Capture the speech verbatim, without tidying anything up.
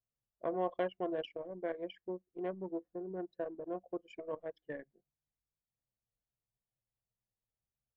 اما آخرش مادر شوهرم برگشت گفت اینم با گفتن من تنبلم خودشو راحت کرده.